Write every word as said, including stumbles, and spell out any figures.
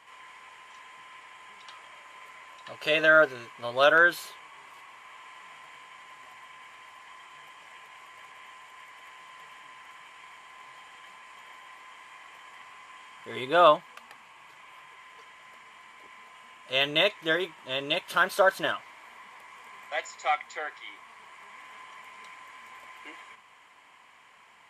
Okay, there are the, the letters. There you go. And Nick, there you and Nick, time starts now. Let's talk turkey.